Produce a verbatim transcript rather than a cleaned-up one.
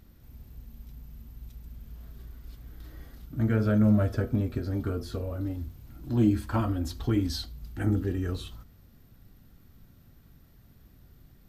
And guys, I know my technique isn't good, so I mean, leave comments, please, in the videos.